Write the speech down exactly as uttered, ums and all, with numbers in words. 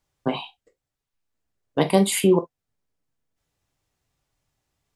واحد. ما كانش في